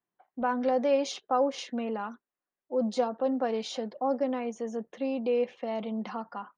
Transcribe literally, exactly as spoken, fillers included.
Bangladesh Poush Mela Udjapon Parishad organizes a three-day fair in Dhaka.